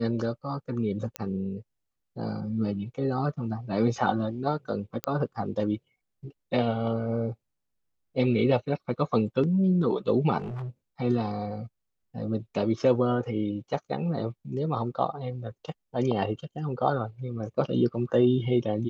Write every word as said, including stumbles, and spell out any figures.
nên đã có kinh nghiệm thực hành uh, về những cái đó trong đó. Tại vì sợ là nó cần phải có thực hành, tại vì uh, em nghĩ là phải, phải có phần cứng đủ, đủ mạnh, hay là tại vì, tại vì server thì chắc chắn là nếu mà không có, em là chắc ở nhà thì chắc chắn không có rồi, nhưng mà có thể vô công ty hay là